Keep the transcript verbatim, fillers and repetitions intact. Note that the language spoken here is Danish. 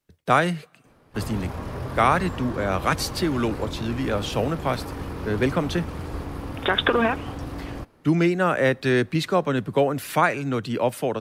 dig, Christine Garde. Du er retsteolog og tidligere sognepræst. Velkommen til. Tak skal du have. Du mener, at biskopperne begår en fejl, når de opfordrer